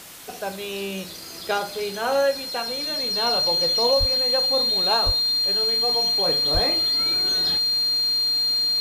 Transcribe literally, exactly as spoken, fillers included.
Ni casi nada de vitamina ni nada, porque todo viene ya formulado en un mismo compuesto, ¿eh?